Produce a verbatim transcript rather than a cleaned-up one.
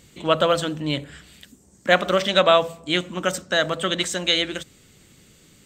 वातावरण से बनती है। पर्याप्त रोशनी का अभाव ये उत्पन्न कर सकता है। बच्चों की अधिक संख्या ये भी कर